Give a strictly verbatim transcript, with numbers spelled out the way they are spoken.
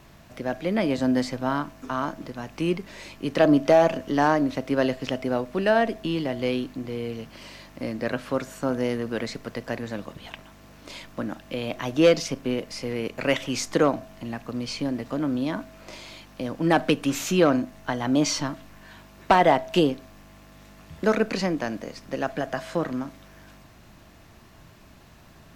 Activa plena y es donde se va a debatir y tramitar la iniciativa legislativa popular y la ley de, de refuerzo de deudores hipotecarios del Gobierno. Bueno, eh, ayer se, se registró en la Comisión de Economía eh, una petición a la mesa para que los representantes de la plataforma